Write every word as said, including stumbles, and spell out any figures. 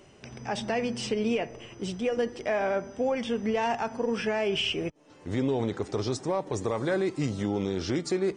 Оставить след, сделать э, пользу для окружающих. Виновников торжества поздравляли и юные жители